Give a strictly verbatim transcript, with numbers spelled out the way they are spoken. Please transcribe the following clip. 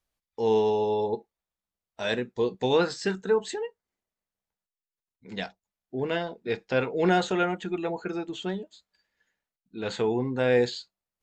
O, a ver, ¿puedo, puedo hacer tres opciones? Ya. Una, estar una sola noche con la mujer de tus sueños. La segunda es